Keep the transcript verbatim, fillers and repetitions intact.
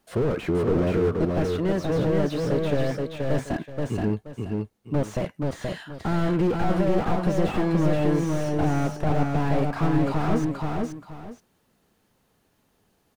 For sure, the letter. The question is, will the legislature listen? Listen. Mm-hmm. We'll see. We'll see. Um, the other opposition was uh, brought up by Common Cause.